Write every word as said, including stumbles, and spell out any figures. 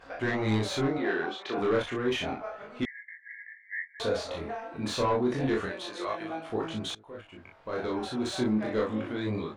During the ensuing years till the Restoration, he necessity and saw with indifference his opulent fortune sequestered by those who assumed the government of England.